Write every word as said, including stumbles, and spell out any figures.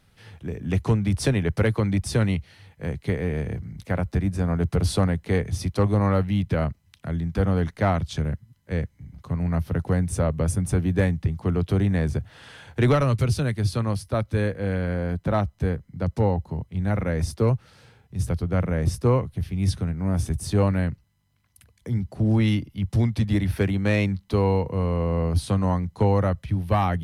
le, le condizioni, le precondizioni eh, che eh, caratterizzano le persone che si tolgono la vita all'interno del carcere e con una frequenza abbastanza evidente in quello torinese, riguardano persone che sono state eh, tratte da poco in arresto, in stato d'arresto, che finiscono in una sezione in cui i punti di riferimento eh, sono ancora più vaghi